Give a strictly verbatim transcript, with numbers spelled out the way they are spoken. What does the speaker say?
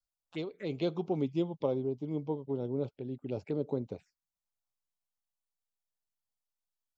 ¿Qué- ¿En qué ocupo mi tiempo para divertirme un poco con algunas películas? ¿Qué me cuentas?